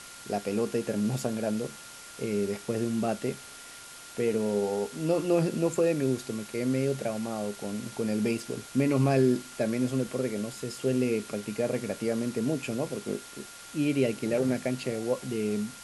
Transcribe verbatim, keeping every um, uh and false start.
la pelota y terminó sangrando eh, después de un bate. Pero no, no, no fue de mi gusto, me quedé medio traumado con, con el béisbol. Menos mal, también es un deporte que no se suele practicar recreativamente mucho, ¿no? Porque ir y alquilar una cancha de, de